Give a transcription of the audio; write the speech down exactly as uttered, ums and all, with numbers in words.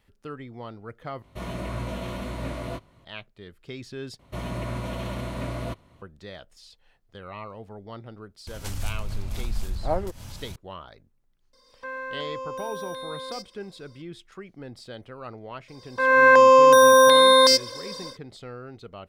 thirty-one recovered active cases or deaths. There are over one hundred seven thousand cases statewide. A proposal for a substance abuse treatment center on Washington Street in Quincy Point is raising concerns about